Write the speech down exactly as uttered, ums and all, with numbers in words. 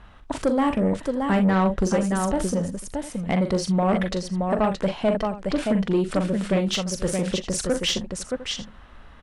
Of the latter, of the latter I now possess, I now the, specimen, the specimen, and it is marked, it is marked about the head about the differently head from the French, from the specific, French description. description.